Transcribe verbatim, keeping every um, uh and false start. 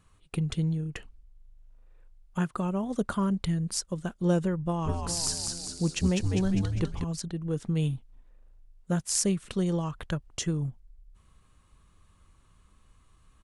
he continued. I've got all the contents of that leather box, which Maitland deposited with me. That's safely locked up too.